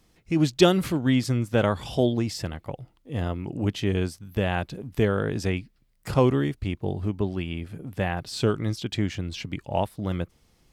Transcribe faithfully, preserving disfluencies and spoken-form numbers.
It was done for reasons that are wholly cynical, um, which is that there is a coterie of people who believe that certain institutions should be off limits